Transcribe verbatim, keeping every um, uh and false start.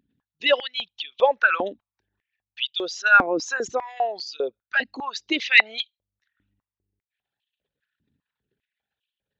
Véronique Ventalon, puis dossard cinq cent onze Paco Stéphanie,